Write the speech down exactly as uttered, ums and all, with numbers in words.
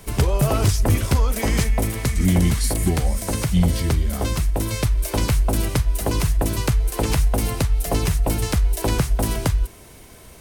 Remix Boy دی جی